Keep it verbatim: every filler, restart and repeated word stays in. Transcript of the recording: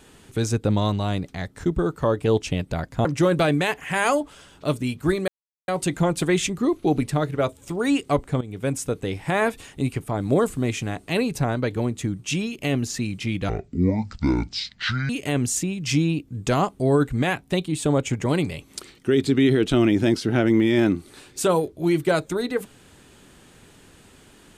Visit them online at cooper cargill chant dot com. I'm joined by Matt Howe of the Green Mountain Conservation Group. We'll be talking about three upcoming events that they have, and you can find more information at any time by going to g m c g dot org. That's g m c g dot org. Matt, thank you so much for joining me. Great to be here, Tony. Thanks for having me in. So we've got three different